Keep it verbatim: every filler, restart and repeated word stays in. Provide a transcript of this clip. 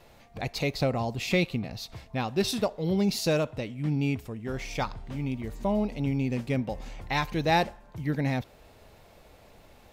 It takes out all the shakiness. Now, this is the only setup that you need for your shop. You need your phone and you need a gimbal. After that, you're gonna have